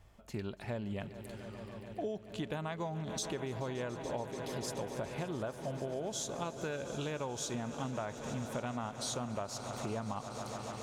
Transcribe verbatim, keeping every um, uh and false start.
till helgen. Och denna gång ska vi ha hjälp av Kristoffer Helle från Borås att leda oss i en andakt inför denna söndags tema.